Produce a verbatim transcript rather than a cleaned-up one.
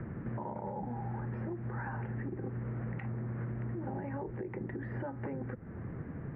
Oh, I'm so proud of you. Well, I hope they can do something for